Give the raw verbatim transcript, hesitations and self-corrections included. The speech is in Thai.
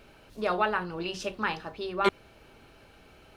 เดี๋ยววันหลังหนูรีเช็คใหม่ค่ะพี่ว่า